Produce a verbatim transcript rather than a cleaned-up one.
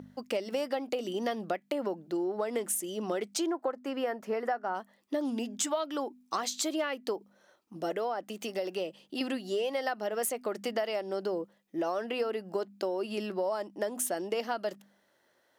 ಕೆಲವೇ ಗಂಟೆಲಿ ನನ್ ಬಟ್ಟೆ ಒಗ್ದು ಒಣಗಿಸಿ ಮಡಚಿನೂ ಕೊಡ್ತೀವಿ ಅಂತ ಹೇಳಿದಾಗ ನಂಗೆ ನಿಜವಾಗ್ಲೂ ಆಶ್ಚರ್ಯ ಆಯ್ತು. ಬರೋ ಅತಿಥಿಗಳಿಗೆ ಇವರು ಏನೆಲ್ಲ ಭರವಸೆ ಕೊಡ್ತಿದ್ದಾರೆ ಅನ್ನೋದು ಲಾಂಡ್ರಿ ಅವ್ರಿಗೆ ಗೊತ್ತೋ ಇಲ್ವೋ ಅಂತ ನಂಗೆ ಸಂದೇಹ ಬರ್ತ